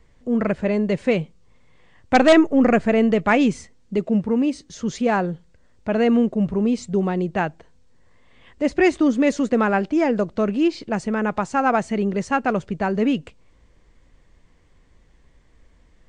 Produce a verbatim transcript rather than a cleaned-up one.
un referent de fe. Perdem un referent de país, de compromís social. Perdem un compromís d'humanitat. Després d'uns mesos de malaltia, el doctor Guix la setmana passada va ser ingressat a l'Hospital de Vic.